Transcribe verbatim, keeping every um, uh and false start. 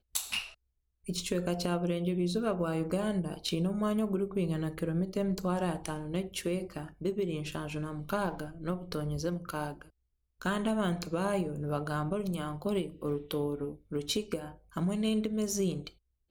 Ekicweka kya burengero-izooba bwa Uganda kiine omwanya ogurikwingana kiromita emitwaro ataano n'ekicweka bibiri nshanju na mukaaga n'obutonyeze mukaaga, kandi abantu baayo nibagamba Orunyankore, Orutooro, Rukiga hamwe n'endimi ezindi.